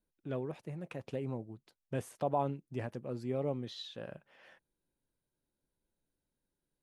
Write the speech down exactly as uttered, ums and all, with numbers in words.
لو رحت هناك هتلاقيه موجود، بس طبعا دي هتبقى زيارة مش